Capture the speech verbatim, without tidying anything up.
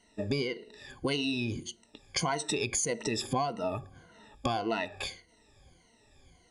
a bit where he tries to accept his father, but like